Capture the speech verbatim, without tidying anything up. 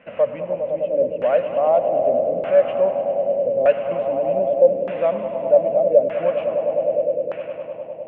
Die Verbindung zwischen dem Schweißrad und dem Grundwerkstoff, das heißt Plus und Minus kommen zusammen und damit haben wir einen Kurzschluss.